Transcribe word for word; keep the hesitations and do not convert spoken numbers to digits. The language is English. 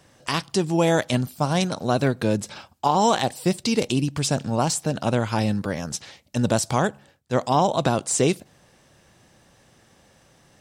activewear, and fine leather goods, all at fifty to eighty percent less than other high-end brands. And the best part? They're all about safe